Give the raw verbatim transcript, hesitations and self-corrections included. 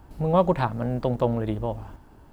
มึงว่ากูถามมันตรงๆเลยดีป่าววะ